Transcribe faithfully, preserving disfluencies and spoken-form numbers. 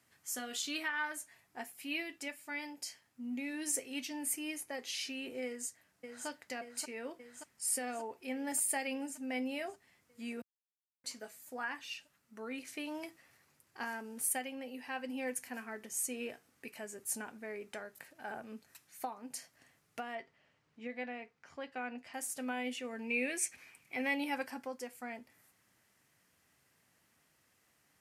So she has a few different news agencies that she is hooked up to. So in the settings menu, you go to the flash briefing um, setting that you have in here. It's kind of hard to see because it's not very dark um, font, but you're gonna click on customize your news, and then you have a couple different